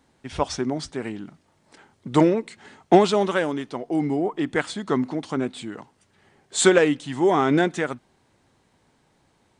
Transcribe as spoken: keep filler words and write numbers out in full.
est forcément stérile. Donc, engendrer en étant homo est perçu comme contre nature. Cela équivaut à un interdit